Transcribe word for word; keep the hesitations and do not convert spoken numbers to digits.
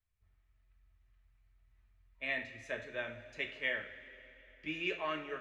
And he said to them, "Take care, be on your